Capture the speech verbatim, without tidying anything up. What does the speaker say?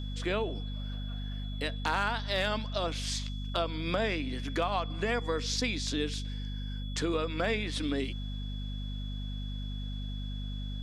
Go. I am amazed. God never ceases to amaze me.